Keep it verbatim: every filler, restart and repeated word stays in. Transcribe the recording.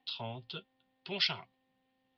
trente Pontcharrat